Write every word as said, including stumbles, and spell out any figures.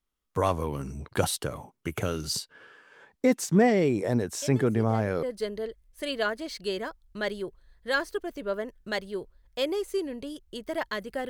bravo and gusto because it's May and it's Cinco de Mayo. Director general Shri Rajesh గేరా మరియు రాష్ట్రపతి భవన్ మరియు NIC నుండి ఇతర అధికారులు